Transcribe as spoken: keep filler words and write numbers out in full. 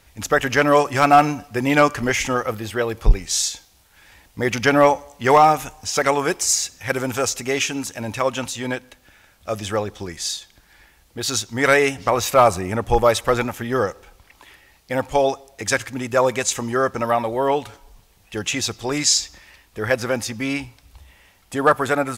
Inspector General Yohanan Danino, Commissioner of the Israeli Police. Major General Yoav Segalovitz, Head of Investigations and Intelligence Unit of the Israeli Police. Missus Mireille Balistrazi, Interpol Vice President for Europe. Interpol Executive Committee delegates from Europe and around the world, dear Chiefs of Police, dear Heads of N C B, dear representatives